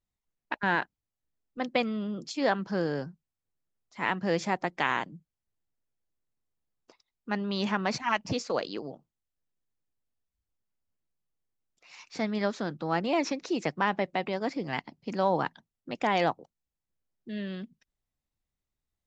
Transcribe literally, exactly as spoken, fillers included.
อ่ามันเป็นชื่ออำเภอชาอำเภอชาตการมันมีธรรมชาติที่สวยอยู่ฉันมีรถส่วนตัวเนี่ยฉันขี่จากบ้านไปแป๊บเดียวก็ถึงแล้วพิษณุโลกอ่ะไม่ไกลหรอกอืม